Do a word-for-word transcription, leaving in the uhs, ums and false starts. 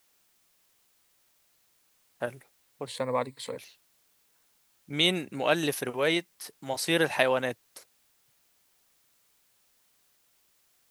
حلو. خش انا بعديك سؤال. مين مؤلف رواية مصير الحيوانات؟